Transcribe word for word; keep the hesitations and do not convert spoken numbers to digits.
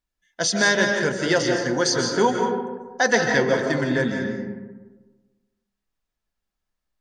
asma ara d-ter tyaziḍt i wasentu, ad ak-d-awiɣ timellaalin.